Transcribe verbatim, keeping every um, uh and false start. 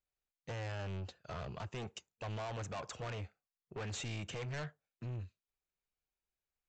and um, I think my mom was about twenty when she came here. Mm.